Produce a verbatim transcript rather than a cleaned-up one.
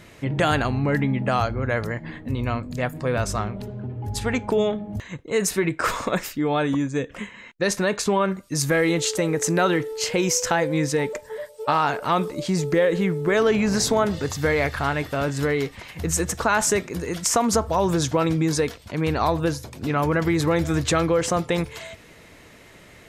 You're done, I'm murdering your dog, or whatever. And you know, they have to play that song. It's pretty cool. It's pretty cool if you want to use it. This next one is very interesting. It's another chase type music. Uh, um, he's bare he rarely uses this one, but it's very iconic though. It's very, it's it's a classic. It, it sums up all of his running music. I mean, all of his, you know, whenever he's running through the jungle or something.